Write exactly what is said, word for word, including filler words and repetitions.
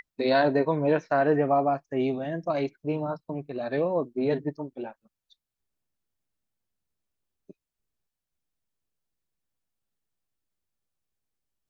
तो यार देखो, मेरे सारे जवाब आज सही हुए हैं, तो आइसक्रीम आज तुम खिला रहे हो और बियर भी तुम पिला रहे